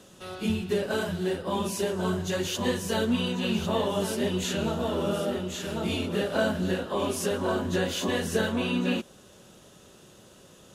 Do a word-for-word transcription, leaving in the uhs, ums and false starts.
عید اهل آسمان جشن زمینی هاست امشب. عید اهل آسمان جشن زمینی